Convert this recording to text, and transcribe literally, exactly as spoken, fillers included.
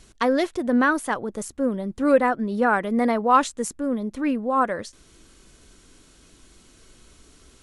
I lifted the mouse out with a spoon and threw it out in the yard, and then I washed the spoon in three waters.